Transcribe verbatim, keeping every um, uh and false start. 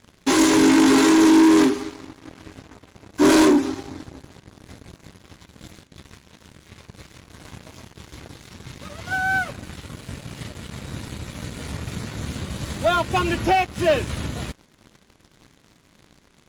Welcome to Texas!